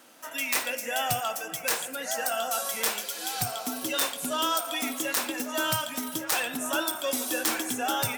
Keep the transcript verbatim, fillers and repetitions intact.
طيبة جابت بس مشاكل يوم صافي جنة جاغل عين صلفة ودمع سايل